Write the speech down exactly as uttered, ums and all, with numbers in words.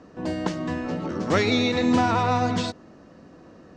Rain in March.